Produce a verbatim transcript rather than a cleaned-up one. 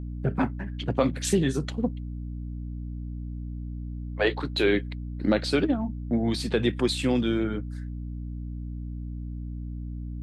T'as pas, t'as pas maxé les autres trous? Bah écoute, euh, maxe-les, hein. Ou si t'as des potions de,